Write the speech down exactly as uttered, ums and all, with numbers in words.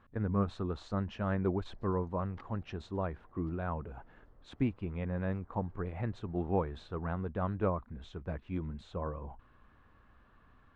In the merciless sunshine, the whisper of unconscious life grew louder, speaking in an incomprehensible voice around the dumb darkness of that human sorrow.